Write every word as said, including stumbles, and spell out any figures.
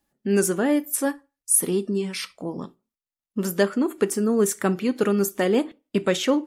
Называется «Средняя школа». Вздохнув, потянулась к компьютеру на столе и пощелкала